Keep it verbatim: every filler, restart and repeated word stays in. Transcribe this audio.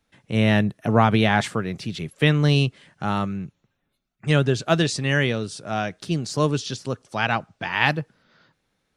and Robbie Ashford and T J Finley. Um, you know, there's other scenarios. Uh, Keaton Slovis just looked flat out bad.